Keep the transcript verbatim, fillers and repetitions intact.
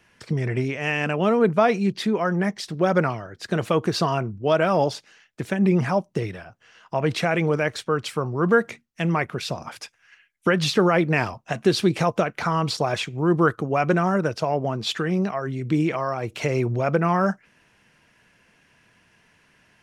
community, and I want to invite you to our next webinar. It's going to focus on what else? Defending health data. I'll be chatting with experts from Rubrik and Microsoft. Register right now at thisweekhealth.com slash Rubrik webinar. That's all one string, R U B R I K webinar.